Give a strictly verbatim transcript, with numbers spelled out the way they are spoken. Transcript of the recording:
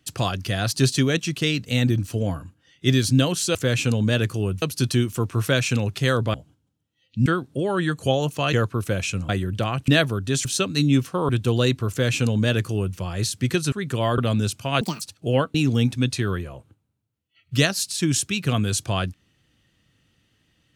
This podcast is to educate and inform. It is no professional medical substitute for professional care by or your qualified care professional by your doctor. Never disregard something you've heard to delay professional medical advice because of regard on this podcast or any linked material. Guests who speak on this podcast